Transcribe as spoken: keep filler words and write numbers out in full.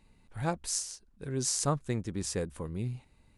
Perhaps there is something to be said for me.